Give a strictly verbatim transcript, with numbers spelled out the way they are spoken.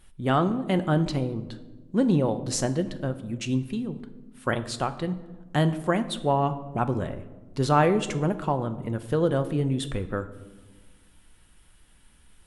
Young and untamed, lineal descendant of Eugene Field, Frank Stockton, and Francois Rabelais, desires to run a column in a Philadelphia newspaper